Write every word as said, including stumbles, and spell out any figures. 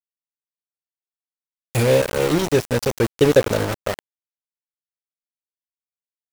へえ、いいですね。ちょっと行ってみたくなりました。